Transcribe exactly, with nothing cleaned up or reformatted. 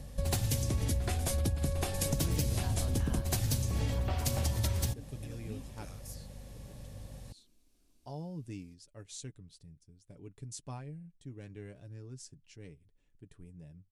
All these are circumstances that would conspire to render an illicit trade between them